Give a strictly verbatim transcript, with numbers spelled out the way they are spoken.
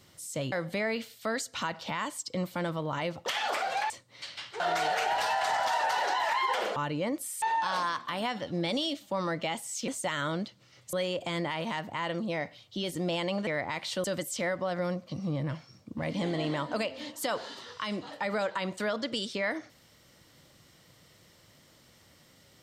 say our very first podcast in front of a live audience. Uh, I have many former guests here. Sound. And I have Adam here. He is manning there, actually. So if it's terrible, everyone can, you know, write him an email. Okay, so I'm, I wrote, I'm thrilled to be here.